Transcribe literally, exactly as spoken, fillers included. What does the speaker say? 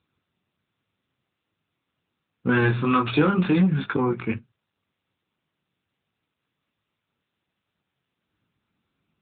Es una opción, sí, es como que